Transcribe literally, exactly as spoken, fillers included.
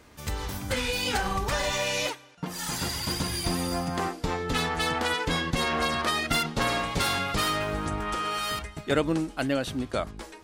여러분 안녕하십니까?